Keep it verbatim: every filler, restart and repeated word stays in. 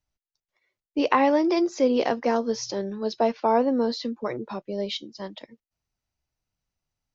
The island and city of Galveston was by far the most important population center.